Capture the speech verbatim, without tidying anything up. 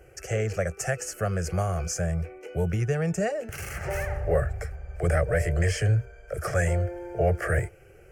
caged like a text from his mom saying, "We'll be there in ten. Work without recognition, acclaim, or praise.